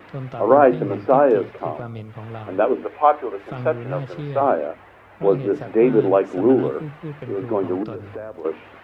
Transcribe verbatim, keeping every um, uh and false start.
Arise, the Messiah has come. And that was the popular conception of the Messiah, was this David-like ruler who was going to reestablish